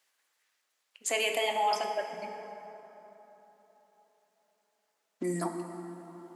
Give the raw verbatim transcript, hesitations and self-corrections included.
¿Qué serie te ha llamado bastante la atención? No.